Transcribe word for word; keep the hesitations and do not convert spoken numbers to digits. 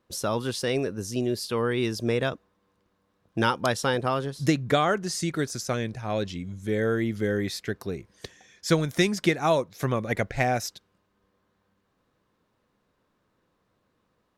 themselves are saying that the Xenu story is made up, not by Scientologists? They guard the secrets of Scientology very, very strictly. So when things get out from a, like a past